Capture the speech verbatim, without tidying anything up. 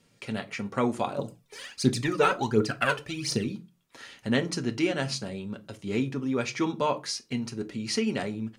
connection profile. So to do that, we'll go to Add P C and enter the D N S name of the A W S jump box into the P C name